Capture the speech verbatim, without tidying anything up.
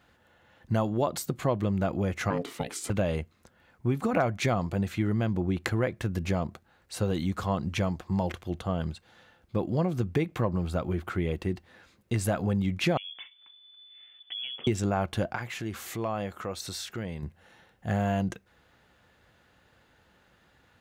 Now, what's the problem that we're trying to fix today? We've got our jump, and if you remember, we corrected the jump so that you can't jump multiple times. But one of the big problems that we've created is that when you jump, it is allowed to actually fly across the screen. And